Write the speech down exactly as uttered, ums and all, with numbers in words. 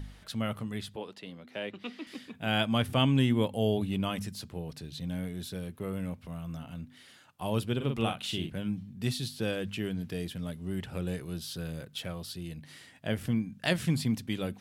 Somewhere I couldn't really support the team, okay? uh, my family were all United supporters, you know, it was uh, growing up around that, and I was a bit, bit of a black sheep, and this is uh, during the days when like Ruud Gullit was uh, Chelsea, and everything everything seemed to be like